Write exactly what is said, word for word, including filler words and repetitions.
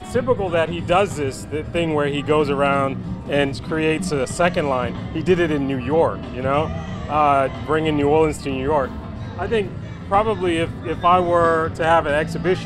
It's typical that he does this the thing where he goes around and creates a second line. He did it in New York, you know, uh, bringing New Orleans to New York. I think probably if, if I were to have an exhibition